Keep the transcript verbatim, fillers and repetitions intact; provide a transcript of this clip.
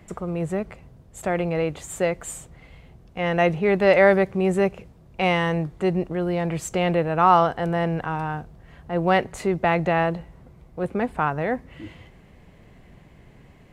classical music, starting at age six, and I'd hear the Arabic music and didn't really understand it at all. And then uh, I went to Baghdad with my father,